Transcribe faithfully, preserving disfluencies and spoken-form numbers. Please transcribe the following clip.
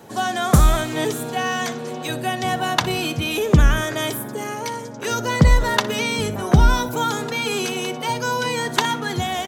Gonna understand, you can never be the man I stand. You can never be the one for me. Take away your trouble.